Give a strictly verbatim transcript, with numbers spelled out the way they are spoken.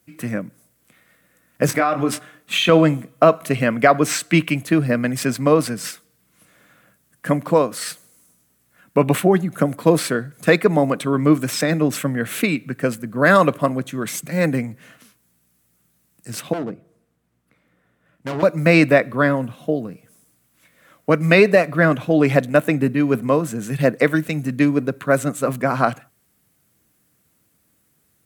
to him. As God was showing up to him, God was speaking to him, and he says, Moses, come close. But before you come closer, take a moment to remove the sandals from your feet, because the ground upon which you are standing is holy. Now, what made that ground holy? What made that ground holy had nothing to do with Moses. It had everything to do with the presence of God.